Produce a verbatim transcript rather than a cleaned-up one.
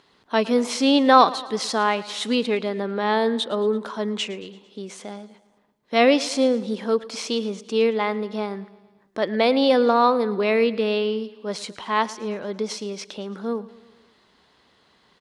I can see naught beside sweeter than a man's own country, he said. Very soon he hoped to see his dear land again, but many a long and weary day was to pass ere Odysseus came home.